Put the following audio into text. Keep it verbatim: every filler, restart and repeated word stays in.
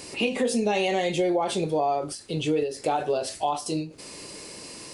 Hey, Chris and Diana, I enjoy watching the vlogs. Enjoy this. God bless. Austin.